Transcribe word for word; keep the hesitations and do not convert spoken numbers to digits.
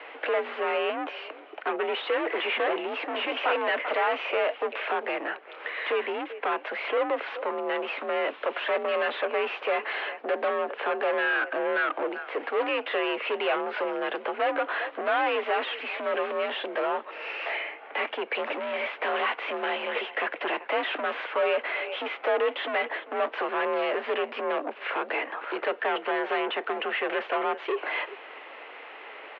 Plac zajęć. A byliście dzisiaj? Byliśmy dzisiaj na trasie Upfagena, czyli w Pałacu Ślubów. Wspominaliśmy poprzednie nasze wejście do domu Upfagena na ulicy Długiej, czyli filia Muzeum Narodowego. No i zaszliśmy również do takiej pięknej restauracji Majolika, która też ma swoje historyczne mocowanie z rodziną Upfagenów. I to każde zajęcia kończą się w restauracji?